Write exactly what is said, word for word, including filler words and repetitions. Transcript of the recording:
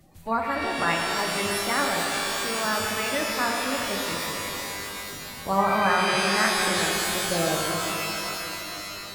four hundred light has been established to allow greater processing efficiency while allowing maximum stability.